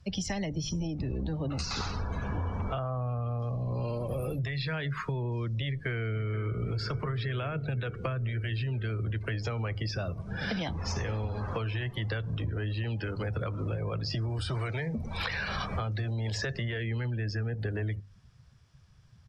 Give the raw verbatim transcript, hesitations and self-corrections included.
Akissa, elle a décidé de, de renoncer. Euh, déjà, il faut dire que ce projet-là ne date pas du régime de, du président Macky Sall. Très bien. C'est un projet qui date du régime de Maître Abdoulaye Wade. Si vous vous souvenez, en deux mille sept, il y a eu même les émeutes de l'électricité.